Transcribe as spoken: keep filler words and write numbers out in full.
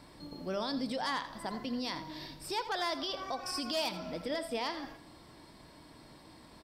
Golongan tujuh A sampingnya. Siapa lagi? Oksigen. Udah jelas ya.